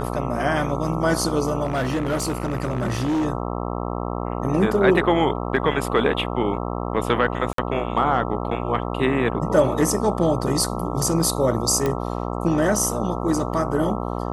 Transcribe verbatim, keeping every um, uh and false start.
ficando na arma, quanto mais você vai usando uma magia, melhor você vai ficando naquela magia. É muito... Aí tem como, tem como escolher, tipo, você vai começar com um mago, com um arqueiro. Então, com... esse é que é o ponto, é isso que você não escolhe. Você começa uma coisa padrão,